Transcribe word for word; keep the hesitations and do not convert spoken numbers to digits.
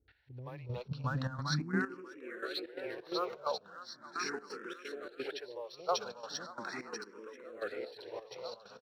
The mighty neck came down squarely here, and some help from the shoulders, which had lost nothing on the page of the party.